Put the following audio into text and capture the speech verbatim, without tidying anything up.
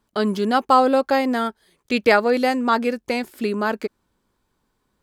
अंजुना पावलो काय ना टिट्या वयल्यान मागीर तें फ्ली मार्केट